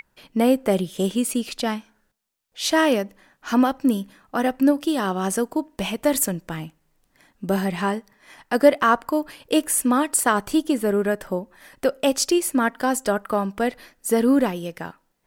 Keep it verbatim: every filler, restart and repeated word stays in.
नए तरीके ही सीख जाएं। शायद हम अपनी और अपनों की आवाज़ों को बेहतर सुन पाएं। बहरहाल, अगर आपको एक स्मार्ट साथी की ज़रूरत हो तो H T smart cast dot com पर ज़रूर आइएगा।